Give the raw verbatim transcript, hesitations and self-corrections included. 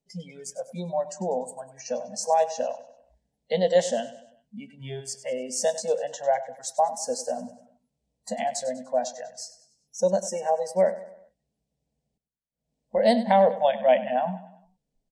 to use a few more tools when you're showing a slideshow. In addition, you can use a Sentio interactive response system to answer any questions. So let's see how these work. We're in PowerPoint right now,